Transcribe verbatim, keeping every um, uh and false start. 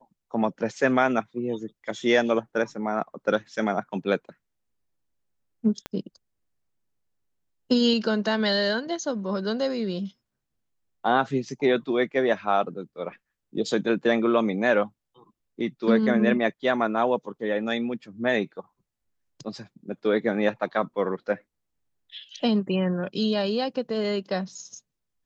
como tres semanas, fíjese, casi llegando las tres semanas o tres semanas completas. Sí. Y contame, ¿de dónde sos vos? ¿Dónde vivís? Ah, fíjese que yo tuve que viajar, doctora. Yo soy del Triángulo Minero y tuve que Mm, venirme aquí a Managua porque ahí no hay muchos médicos. Entonces me tuve que venir hasta acá por usted. entiendo. ¿Y ahí a qué te dedicas?